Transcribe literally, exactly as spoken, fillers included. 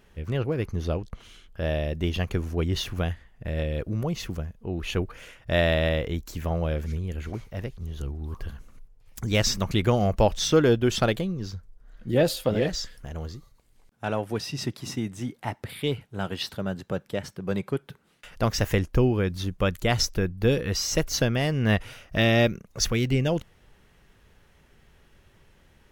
venir jouer avec nous autres. Euh, des gens que vous voyez souvent, euh, ou moins souvent au show, euh, et qui vont euh, venir jouer avec nous autres. Yes, donc les gars, on porte ça le deux cent quinze? Yes, faudrait. Yes, allons-y. Alors voici ce qui s'est dit après l'enregistrement du podcast. Bonne écoute. Donc ça fait le tour du podcast de cette semaine. Euh, soyez des nôtres.